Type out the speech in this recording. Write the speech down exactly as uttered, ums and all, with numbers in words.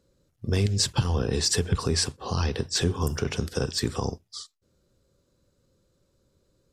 Mains power is typically supplied at two hundred thirty volts.